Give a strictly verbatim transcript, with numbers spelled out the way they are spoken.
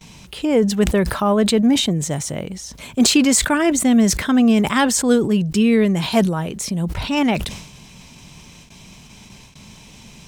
kids with their college admissions essays. And she describes them as coming in absolutely deer in the headlights, you know, panicked.